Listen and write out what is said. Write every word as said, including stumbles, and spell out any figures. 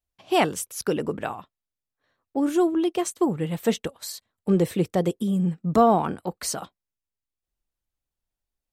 helst skulle gå bra. Och roligast vore det förstås om det flyttade in barn också.